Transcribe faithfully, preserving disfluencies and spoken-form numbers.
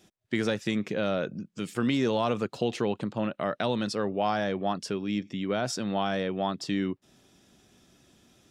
because I think uh, the, for me, a lot of the cultural component or elements are why I want to leave the U S and why I want to